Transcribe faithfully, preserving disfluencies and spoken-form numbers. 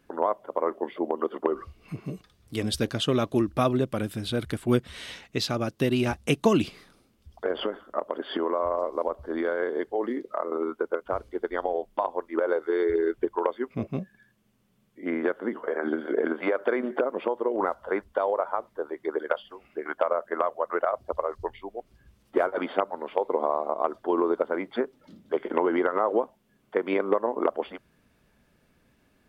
no apta para el consumo en nuestro pueblo. Uh-huh. Y en este caso la culpable parece ser que fue esa bacteria E. coli. Eso es, apareció la, la bacteria E. coli al detectar que teníamos bajos niveles de, de cloración. Uh-huh. Y ya te digo, el, el día treinta, nosotros, unas treinta horas antes de que Delegación decretara que el agua no era apta para el consumo, ya le avisamos nosotros a, al pueblo de Casariche de que no bebieran agua, temiéndonos la posible